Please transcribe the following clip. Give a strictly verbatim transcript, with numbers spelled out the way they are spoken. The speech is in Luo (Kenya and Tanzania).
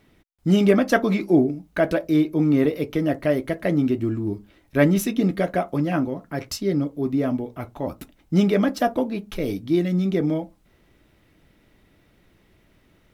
Nyinge machako gi O kata E ong'ere e Kenya kae kaka nyinge joluo. Ranyisi gin kaka Onyango, Atieno, Odhiambo, Akoth. Nyinge machako gi K gin nyinge mo